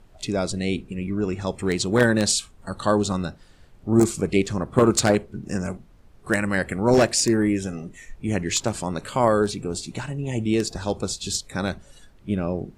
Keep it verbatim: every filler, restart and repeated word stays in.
two thousand eight, you know, you really helped raise awareness. Our car was on the roof of a Daytona prototype in the Grand American Rolex series, and you had your stuff on the cars. He goes, "You got any ideas to help us just kind of, you know,